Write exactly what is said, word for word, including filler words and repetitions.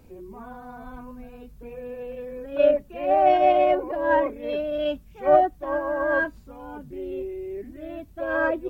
Мами пилики горить, що то собі літає.